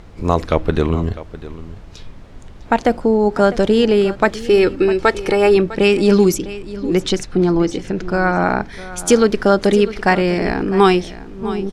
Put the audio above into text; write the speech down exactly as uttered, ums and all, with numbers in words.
în alt capăt de lume. Partea cu călătoriile poate, fi, poate crea impre- iluzii. De ce spun iluzii? Fiindcă stilul de călătorie pe care noi, noi